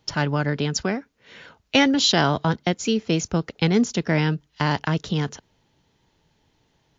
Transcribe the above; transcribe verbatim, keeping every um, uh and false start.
Tidewater Dancewear, and Michelle on Etsy, Facebook, and Instagram at I Can't